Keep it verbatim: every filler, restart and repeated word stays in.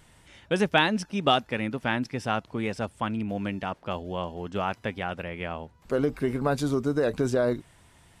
वैसे फैंस की बात करें तो फैंस के साथ कोई ऐसा फनी मोमेंट आपका हुआ हो जो आज तक याद रह गया हो? पहले क्रिकेट मैचेस होते थे, एक्टर्स जाए